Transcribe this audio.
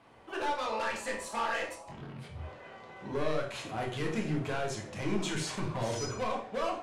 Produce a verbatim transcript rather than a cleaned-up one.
I don't have a license for it! Look, I get that you guys are dangerous and all, but well, well,